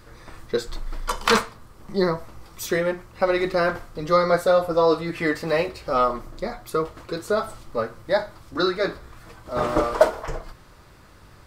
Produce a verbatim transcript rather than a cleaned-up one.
Just, just you know, streaming, having a good time, enjoying myself with all of you here tonight. Um, yeah, so good stuff. Like, yeah, really good. Uh,